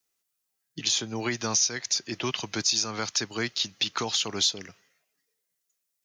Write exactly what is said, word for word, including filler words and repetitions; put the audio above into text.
Il se nourrit d'insectes et d'autres petits invertébrés qu'il picore sur le sol.